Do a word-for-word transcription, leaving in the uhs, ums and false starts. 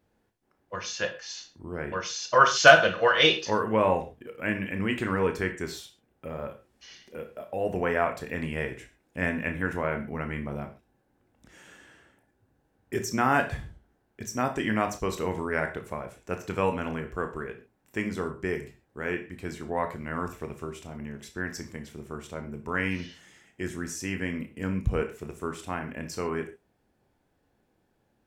or six, right, or or seven, or eight, or well, and and we can really take this uh, uh, all the way out to any age, and and here's why what I mean by that. It's not it's not that you're not supposed to overreact at five. That's developmentally appropriate. Things are big, right? Because you're walking the earth for the first time and you're experiencing things for the first time, and the brain is receiving input for the first time, and so it